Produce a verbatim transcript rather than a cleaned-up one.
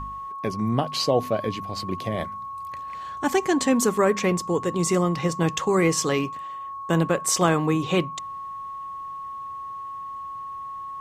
as much sulphur as you possibly can. I think in terms of road transport that New Zealand has notoriously been a bit slow, and we had